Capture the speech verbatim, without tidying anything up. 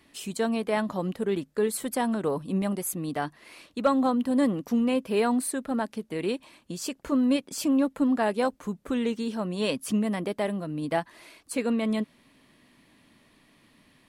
규정에 대한 검토를 이끌 수장으로 임명됐습니다. 이번 검토는 국내 대형 슈퍼마켓들이 이 식품 및 식료품 가격 부풀리기 혐의에 직면한 데 따른 겁니다. 최근 몇 년